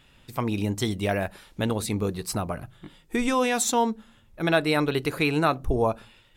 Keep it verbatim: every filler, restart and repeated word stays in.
familjen tidigare men nå sin budget snabbare. Hur gör jag som, jag menar det är ändå lite skillnad på